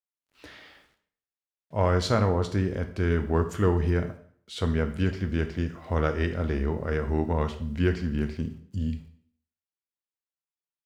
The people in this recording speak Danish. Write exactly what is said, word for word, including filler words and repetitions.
Og så er der jo også det, at øh, workflow her, som jeg virkelig, virkelig holder af at lave, og jeg håber også virkelig, virkelig, I